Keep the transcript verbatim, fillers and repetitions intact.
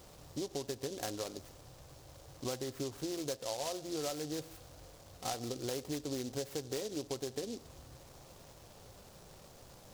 you put it in andrology. But if you feel that all the urologists are likely to be interested there, you put it in